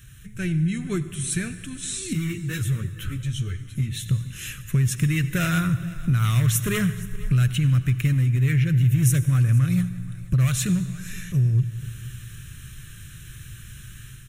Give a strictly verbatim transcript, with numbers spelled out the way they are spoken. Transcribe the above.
Está em mil oitocentos e dezoito. Isto. Foi escrita na Áustria. Lá tinha uma pequena igreja, divisa com a Alemanha, próximo. O